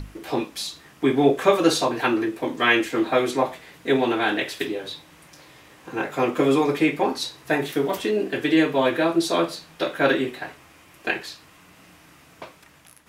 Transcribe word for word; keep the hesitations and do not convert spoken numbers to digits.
pumps. We will cover the solid handling pump range from Hoselock in one of our next videos. And that kind of covers all the key points. Thank you for watching a video by garden sites dot co dot U K. Thanks.